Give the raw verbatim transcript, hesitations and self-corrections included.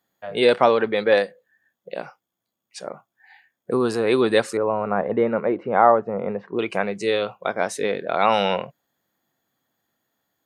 Yeah, it probably would have been bad. Yeah. So it was a, it was definitely a long night. And then them eighteen hours in, in the Wooded County Jail, like I said, I don't